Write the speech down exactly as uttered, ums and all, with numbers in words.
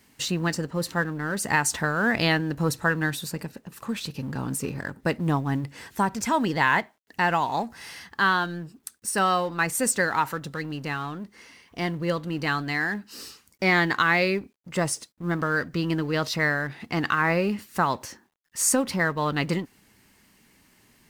She went to the postpartum nurse, asked her, and the postpartum nurse was like, of, of course she can go and see her. But no one thought to tell me that at all. Um, so my sister offered to bring me down and wheeled me down there. And I just remember being in the wheelchair and I felt so terrible. And I didn't